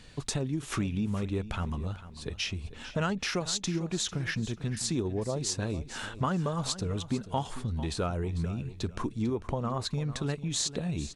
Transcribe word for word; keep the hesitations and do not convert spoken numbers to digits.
"I'll tell you freely, my dear Pamela," said she, "and I trust to your discretion to conceal what I say. My master has been often desiring me to put you upon asking him to let you stay.